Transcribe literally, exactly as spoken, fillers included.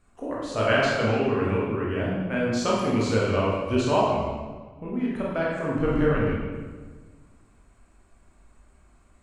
Of course, I've asked them over and over again, and something was said about this autumn, when we had come back from Pimperingen.